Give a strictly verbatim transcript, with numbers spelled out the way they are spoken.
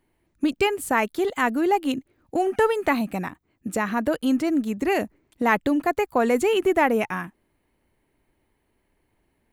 ᱢᱤᱫᱴᱟᱝ ᱥᱟᱭᱠᱮᱞ ᱟᱹᱜᱩᱭ ᱞᱟᱹᱜᱤᱫ ᱩᱢᱴᱟᱹᱣᱤᱧ ᱛᱟᱦᱮᱸ ᱠᱟᱱᱟ ᱡᱟᱦᱟᱸ ᱫᱚ ᱤᱧᱨᱮᱱ ᱜᱤᱫᱽᱨᱟᱹ ᱞᱟᱹᱴᱩᱢ ᱠᱟᱛᱮ ᱠᱚᱞᱮᱡᱽᱼᱮ ᱤᱫᱤ ᱫᱟᱲᱮᱭᱟᱜᱼᱟ ᱾